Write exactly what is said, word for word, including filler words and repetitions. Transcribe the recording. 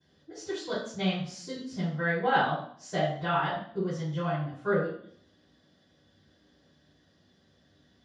"Mister Split's name suits him very well," said Dot, who was enjoying the fruit.